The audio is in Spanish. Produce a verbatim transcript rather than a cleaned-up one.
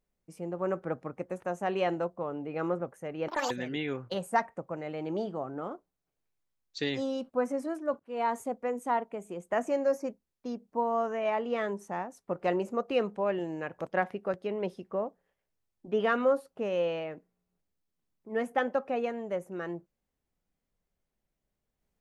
diciendo, bueno, pero ¿por qué te estás aliando con, digamos, lo que sería el enemigo? Exacto, con el enemigo, ¿no? Sí. Y pues eso es lo que hace pensar que si está haciendo ese tipo de alianzas, porque al mismo tiempo el narcotráfico aquí en México, digamos que no es tanto que hayan desmantelado